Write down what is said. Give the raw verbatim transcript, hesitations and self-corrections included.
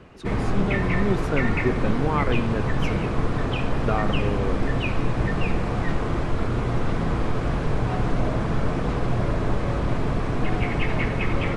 Susține nu sunt de moară inerție, dar